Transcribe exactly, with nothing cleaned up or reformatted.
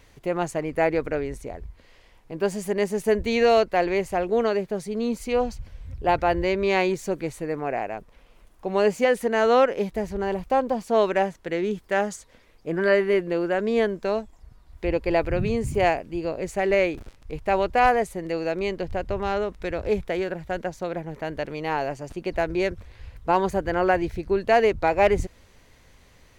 sistema sanitario provincial. Entonces, en ese sentido, tal vez alguno de estos inicios, la pandemia hizo que se demoraran. Como decía el senador, esta es una de las tantas obras previstas en una ley de endeudamiento, pero que la provincia, digo, esa ley está votada, ese endeudamiento está tomado, pero esta y otras tantas obras no están terminadas, así que también vamos a tener la dificultad de pagar ese